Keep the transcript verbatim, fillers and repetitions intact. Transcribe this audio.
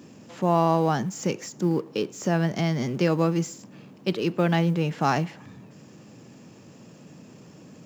four one six two eight seven N and date of birth is eight April nineteen twenty five